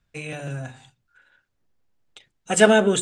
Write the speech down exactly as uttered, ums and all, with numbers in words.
ये, अच्छा मैं पूछ